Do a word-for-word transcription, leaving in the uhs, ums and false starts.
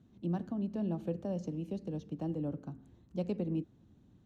y marca un hito en la oferta de servicios del Hospital de Lorca, ya que permite